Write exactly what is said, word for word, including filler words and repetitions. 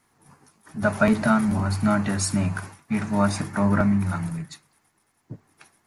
The Python was not a snake, it was a programming language.